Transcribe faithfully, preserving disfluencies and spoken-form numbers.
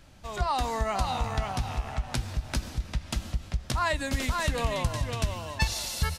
Ciao Ra! Hai Dimitro!